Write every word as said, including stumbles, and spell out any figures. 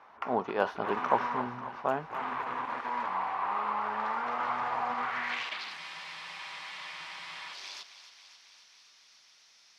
Oh, die ersten Ringkopfungen fallen.